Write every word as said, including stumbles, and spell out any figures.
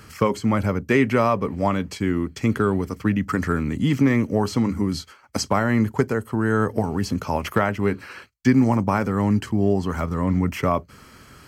folks who might have a day job but wanted to tinker with a three D printer in the evening, or someone who's aspiring to quit their career, or a recent college graduate, didn't want to buy their own tools or have their own wood shop.